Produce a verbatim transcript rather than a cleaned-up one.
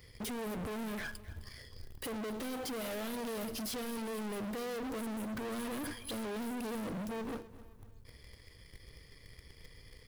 Juu ya duara, pembe tatu ya rangi ya kijani imebebwa na duara ya rangi ya bluu.